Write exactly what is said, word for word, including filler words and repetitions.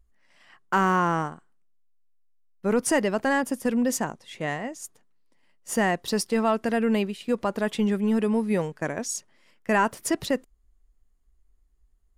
A v roce devatenáct set sedmdesát šest se přestěhoval teda do nejvyššího patra činžovního domu v Yonkers. Krátce před